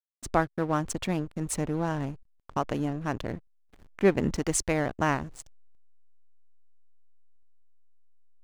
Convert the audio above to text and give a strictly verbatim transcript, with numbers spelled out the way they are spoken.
"Sparker wants a drink, and so do I," called the young hunter, driven to despair at last.